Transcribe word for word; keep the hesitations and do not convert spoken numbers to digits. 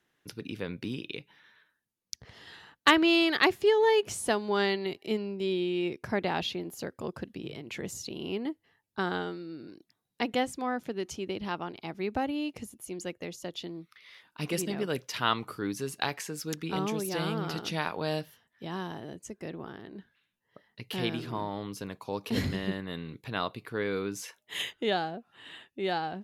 would even be. I mean, I feel like someone in the Kardashian circle could be interesting. Um, I guess more for the tea they'd have on everybody, because it seems like there's such an... I guess maybe know. like Tom Cruise's exes would be interesting oh, yeah. to chat with. Yeah, that's a good one. Like Katie um, Holmes and Nicole Kidman and Penelope Cruz. Yeah, yeah.